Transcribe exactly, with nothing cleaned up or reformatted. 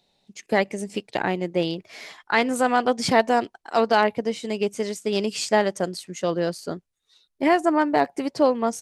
Çünkü herkesin fikri aynı değil. Aynı zamanda dışarıdan o da arkadaşını getirirse yeni kişilerle tanışmış oluyorsun. Her zaman bir aktivite olması